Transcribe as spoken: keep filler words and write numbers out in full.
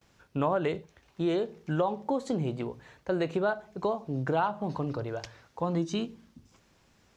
नहले ये long question हो देखिबा एक ग्राफ अंकन करिबा कोन दिछि